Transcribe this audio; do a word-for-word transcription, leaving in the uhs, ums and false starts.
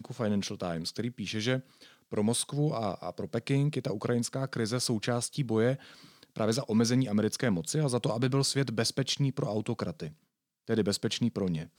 Financial Times, který píše, že pro Moskvu a, a pro Peking je ta ukrajinská krize součástí boje právě za omezení americké moci a za to, aby byl svět bezpečný pro autokraty, tedy bezpečný pro ně.